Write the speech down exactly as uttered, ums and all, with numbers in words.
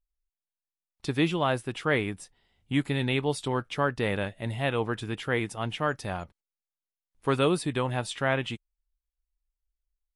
To visualize the trades, you can enable stored chart data and head over to the Trades on Chart tab. For those who don't have strategy